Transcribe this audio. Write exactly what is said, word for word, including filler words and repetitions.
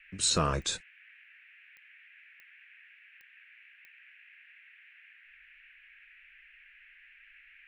Website.